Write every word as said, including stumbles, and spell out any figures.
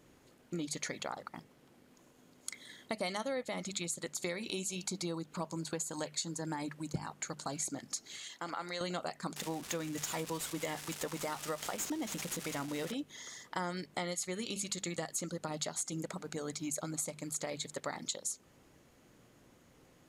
meter tree diagram. Okay, another advantage is that it's very easy to deal with problems where selections are made without replacement. Um, I'm really not that comfortable doing the tables without with the without the replacement. I think it's a bit unwieldy. Um, and it's really easy to do that simply by adjusting the probabilities on the second stage of the branches.